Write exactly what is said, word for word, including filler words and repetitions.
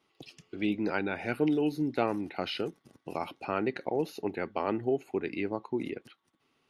Wegen einer herrenlosen Damentasche brach Panik aus und der Bahnhof wurde evakuiert.